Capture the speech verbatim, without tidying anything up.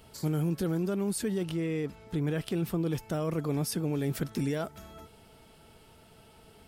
Bueno, es un tremendo anuncio, ya que primera vez que en el fondo el Estado reconoce como la infertilidad